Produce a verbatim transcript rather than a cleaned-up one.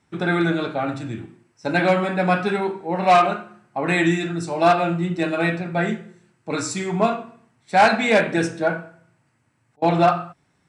ഉത്തരവിൽ നിങ്ങൾ കാണിച്ചു തരൂ. സെൻട്രൽ ഗവൺമെൻറ്റിൻ്റെ മറ്റൊരു ഓർഡറാണ്. അവിടെ എഴുതിയിട്ടുണ്ട് solar energy generated by prosumer shall be adjusted for the